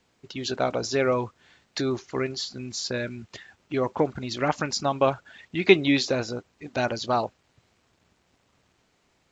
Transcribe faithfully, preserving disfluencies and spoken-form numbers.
It user data zero to, for instance, um, your company's reference number. You can use that as, a, that as well.